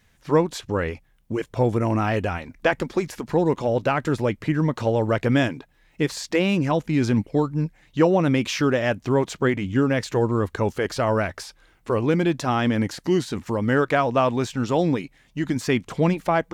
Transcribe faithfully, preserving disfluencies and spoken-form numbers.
throat spray with povidone iodine. That completes the protocol doctors like Peter McCullough recommend. If staying healthy is important, you'll want to make sure to add throat spray to your next order of Cofix R X. For a limited time and exclusive for America Out Loud listeners only, you can save twenty-five